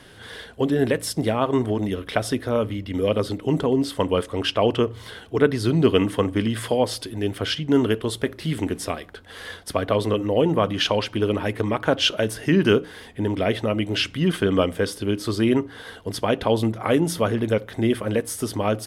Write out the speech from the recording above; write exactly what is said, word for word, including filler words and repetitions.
Und in den letzten Jahren wurden ihre Klassiker wie Die Mörder sind unter uns von Wolfgang Staudte oder Die Sünderin von Willi Forst in den verschiedenen Retrospektiven gezeigt. zweitausendneun war die Schauspielerin Heike Makatsch als Hilde in dem gleichnamigen Spielfilm beim Festival zu sehen und zweitausendeins war Hildegard Knef ein letztes Mal